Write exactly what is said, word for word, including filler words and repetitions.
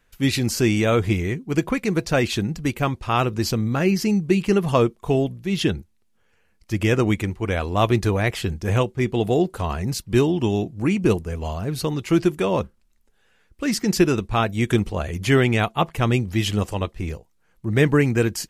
Vision C E O here with a quick invitation to become part of this amazing beacon of hope called Vision. Together we can put our love into action to help people of all kinds build or rebuild their lives on the truth of God. Please consider the part you can play during our upcoming Vision-a-thon appeal, remembering that it's